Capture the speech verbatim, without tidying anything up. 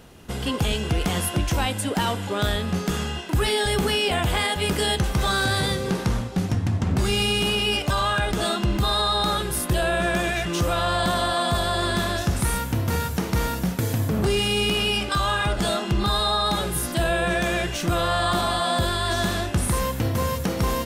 Angry as we try to outrun. Really, we are having good fun. We are the monster trucks. We are the monster trucks.